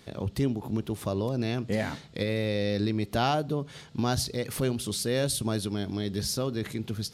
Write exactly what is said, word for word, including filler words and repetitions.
o tempo, como tu falou, né? É. É limitado, mas é, foi um sucesso, mais uma, uma edição do Quinto